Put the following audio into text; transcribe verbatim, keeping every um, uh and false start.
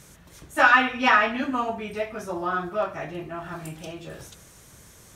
So I, yeah, I knew Moby Dick was a long book. I didn't know how many pages.